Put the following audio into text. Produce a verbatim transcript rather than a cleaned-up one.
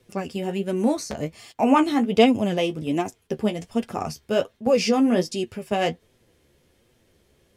like you have even more so. On one hand, we don't want to label you, and that's the point of the podcast, but what genres do you prefer?